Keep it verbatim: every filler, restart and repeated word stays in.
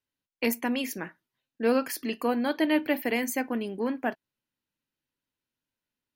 Esta misma, luego explicó no tener preferencia con ningún partido.